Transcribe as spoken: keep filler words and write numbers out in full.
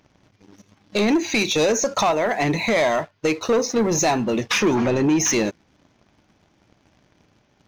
In features, color, and hair, they closely resembled true Melanesians.